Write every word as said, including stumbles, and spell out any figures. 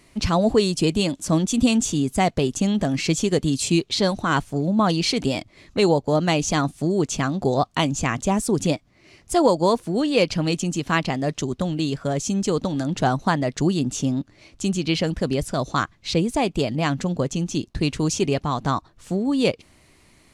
常务会议决定，从今天起，在北京等十七个地区深化服务贸易试点，为我国迈向服务强国按下加速键。在我国服务业成为经济发展的主动力和新旧动能转换的主引擎，经济之声特别策划《谁在点亮中国经济》推出系列报道《服务业》。